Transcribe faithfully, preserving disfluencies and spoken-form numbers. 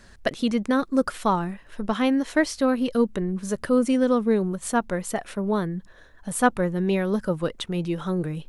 But he did not look far, for behind the first door he opened was a cozy little room with supper set for one, a supper the mere look of which made you hungry.